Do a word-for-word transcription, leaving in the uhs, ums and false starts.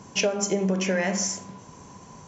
in Bucharest.